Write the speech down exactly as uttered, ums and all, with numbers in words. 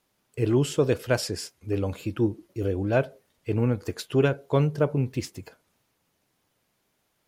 El uso de frases de longitud irregular en una textura contrapuntística.